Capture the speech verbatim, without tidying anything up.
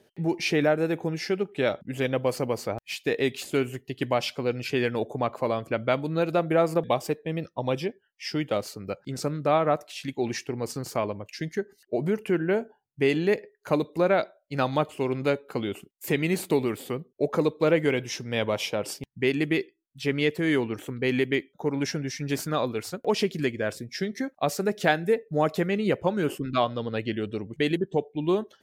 Bu şeylerde de konuşuyorduk ya, üzerine basa basa. İşte Ekşi Sözlük'teki başkalarının şeylerini okumak falan filan. Ben bunlardan biraz da bahsetmemin amacı şuydu aslında. İnsanın daha rahat kişilik oluşturmasını sağlamak. Çünkü öbür türlü belli kalıplara inanmak zorunda kalıyorsun. Feminist olursun, o kalıplara göre düşünmeye başlarsın. Belli bir cemiyete üye olursun, belli bir kuruluşun düşüncesini alırsın. O şekilde gidersin. Çünkü aslında kendi muhakemeni yapamıyorsun da anlamına geliyordur bu. Belli bir topluluğun